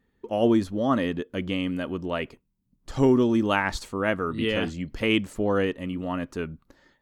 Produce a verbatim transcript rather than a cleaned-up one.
always wanted a game that would like totally last forever because yeah. you paid for it and you wanted to